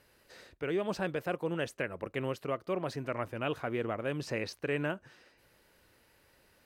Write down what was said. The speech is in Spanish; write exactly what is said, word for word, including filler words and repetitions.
Pero hoy vamos a empezar con un estreno, porque nuestro actor más internacional, Javier Bardem, se estrena